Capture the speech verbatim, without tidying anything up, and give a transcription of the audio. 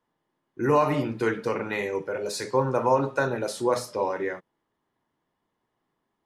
Lo ha vinto il torneo per la seconda volta nella sua storia.